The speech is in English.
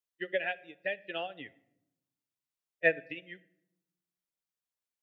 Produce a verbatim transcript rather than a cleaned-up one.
you're going to have the attention on you. And the team you